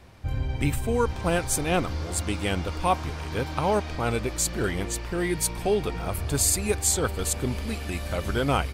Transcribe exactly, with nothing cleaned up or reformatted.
Before plants and animals began to populate it, our planet experienced periods cold enough to see its surface completely covered in ice.